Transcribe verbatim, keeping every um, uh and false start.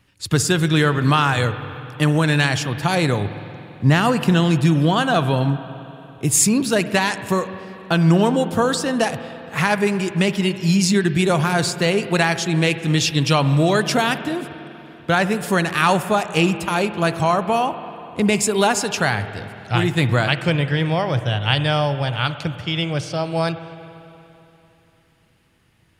specifically Urban Meyer, and win a national title. Now he can only do one of them. It seems like that for a normal person, that having it, making it easier to beat Ohio State would actually make the Michigan job more attractive. But I think for an alpha A-type like Harbaugh, it makes it less attractive. What I, do you think, Brad? I couldn't agree more with that. I know when I'm competing with someone,